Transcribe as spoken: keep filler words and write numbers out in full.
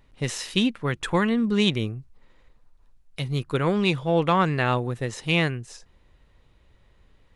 His feet were torn and bleeding, and he could only hold on now with his hands.